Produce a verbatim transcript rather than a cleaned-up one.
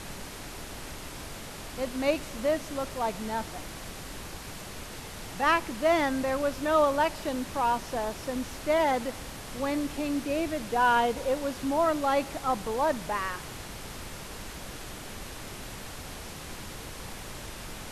It makes this look like nothing. Back then, there was no election process. Instead, when King David died, it was more like a bloodbath.